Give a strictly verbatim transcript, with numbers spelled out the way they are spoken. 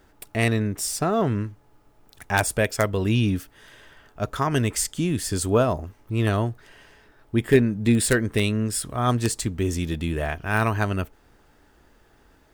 And in some aspects, I believe, a common excuse as well. You know, we couldn't do certain things. I'm just too busy to do that. I don't have enough